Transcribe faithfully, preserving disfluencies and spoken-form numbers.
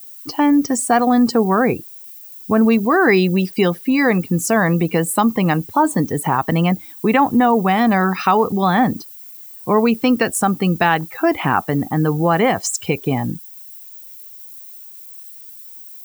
tend to settle into worry. When we worry, we feel fear and concern because something unpleasant is happening and we don't know when or how it will end. Or we think that something bad could happen and the what-ifs kick in.